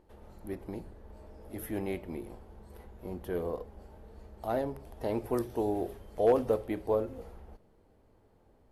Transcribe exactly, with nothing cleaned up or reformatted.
with me if you need me. And uh, I am thankful to all the people